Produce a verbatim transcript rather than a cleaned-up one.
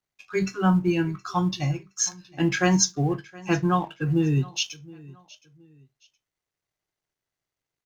pre-Columbian contacts and transport have not emerged.